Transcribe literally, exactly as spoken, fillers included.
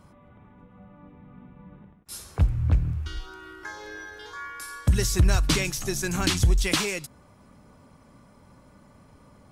Listen up, gangsters and honeys with your head.